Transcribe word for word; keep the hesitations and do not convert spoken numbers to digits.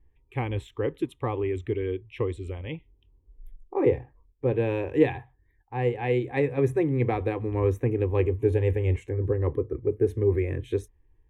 kind of script, it's probably as good a choice as any. Oh yeah, but uh, yeah, I, I I was thinking about that when I was thinking of like if there's anything interesting to bring up with the, with this movie, and it's just